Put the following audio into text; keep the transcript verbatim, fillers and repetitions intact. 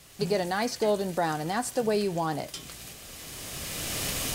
You get a nice golden brown, and that's the way you want it.